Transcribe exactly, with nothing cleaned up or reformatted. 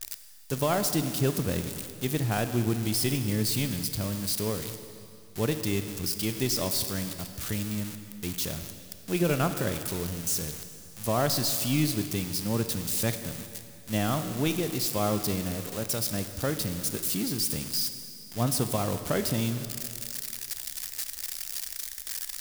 The virus didn't kill the baby. If it had, we wouldn't be sitting here as humans telling the story. What it did was give this offspring a premium feature. We got an upgrade, Coolhands said. Viruses fuse with things in order to infect them. Now, we get this viral D N A that lets us make proteins that fuses things. Once a viral protein